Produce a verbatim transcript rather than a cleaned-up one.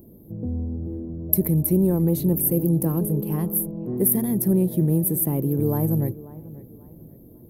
To continue our mission of saving dogs and cats, the San Antonio Humane Society relies on our